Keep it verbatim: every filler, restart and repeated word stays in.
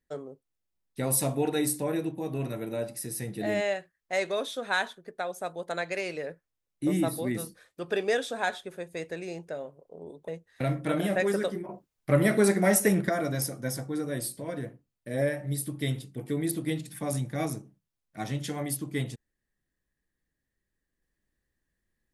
Que é o sabor da história do coador, na verdade, que você sente ali, né? É, é igual o churrasco que tá, o sabor tá na grelha. É o Isso, sabor do, isso. do primeiro churrasco que foi feito ali, então. O, o Para mim, a café que você coisa que, to... para mim, a coisa que mais tem cara dessa, dessa coisa da história é misto quente, porque o misto quente que tu faz em casa, a gente chama misto quente.